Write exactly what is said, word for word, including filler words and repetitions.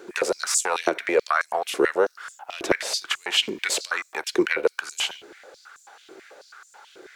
It doesn't necessarily have to be a buy and hold forever uh, type of situation, despite its competitive position.